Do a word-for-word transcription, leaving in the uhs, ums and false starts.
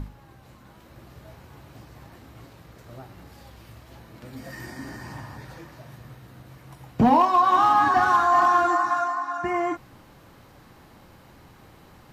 Paul